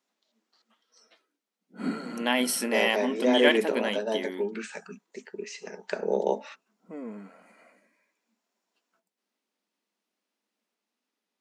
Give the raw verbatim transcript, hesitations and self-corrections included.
ないっすね。ほんと見られたくないっていう。なんかこううるさく言ってくるし、なんかもう。うん。